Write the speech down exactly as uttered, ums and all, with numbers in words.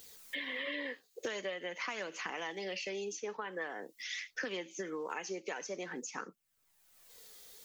对对对，太有才了，那个声音切换的特别自如，而且表现力很强。